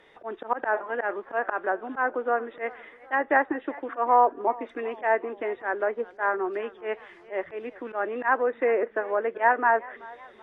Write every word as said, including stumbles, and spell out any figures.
غنچه‌ها در واقع در روزهای قبل از اون برگزار میشه. در جشن شکوفه‌ها ما پیش بینی کردیم که انشالله یک برنامه‌ای که خیلی طولانی نباشه، استقبال گرم از